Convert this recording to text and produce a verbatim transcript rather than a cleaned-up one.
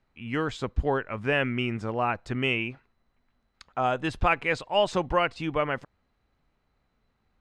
your support of them means a lot to me. Uh, this podcast also brought to you by my friend